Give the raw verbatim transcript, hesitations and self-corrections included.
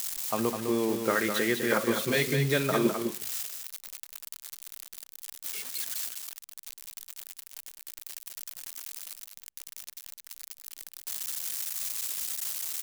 हम लोग को गाड़ी चाहिए तो यहाँ पे उसमें एक इंजन